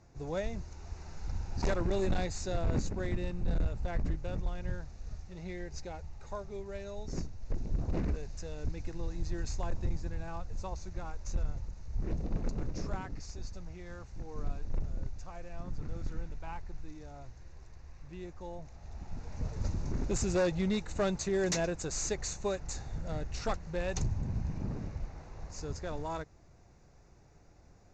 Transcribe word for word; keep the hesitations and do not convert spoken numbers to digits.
the way. It's got a really nice uh, sprayed in uh, factory bed liner in here. It's got cargo rails that uh, make it a little easier to slide things in and out. It's also got uh, a track system here for uh, uh, tie downs, and those are in the back of the uh, vehicle. This is a unique Frontier in that it's a six foot uh, truck bed, so it's got a lot of